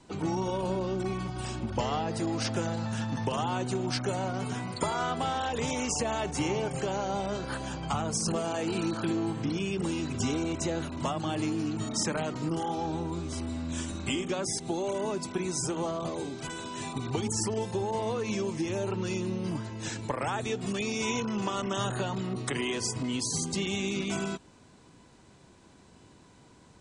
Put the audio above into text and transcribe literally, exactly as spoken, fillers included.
Батюшка, батюшка, помолись о детках, о своих любимых детях помолись, родной. И Господь призвал быть слугою верным, праведным монахом крест нести.